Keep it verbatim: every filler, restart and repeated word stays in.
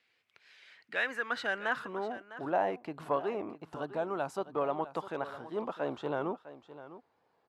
גם אם זה מה שאנחנו, אולי כגברים, התרגלנו לעשות בעולמות תוכן אחרים בחיים שלנו,